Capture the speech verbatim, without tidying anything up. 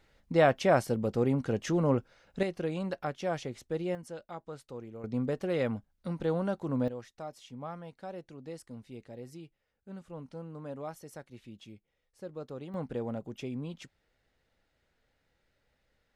De aceea sărbătorim Crăciunul, retrăind aceeași experiență a păstorilor din Betleem, împreună cu numeroși tați și mame care trudesc în fiecare zi, înfruntând numeroase sacrificii. Sărbătorim împreună cu cei mici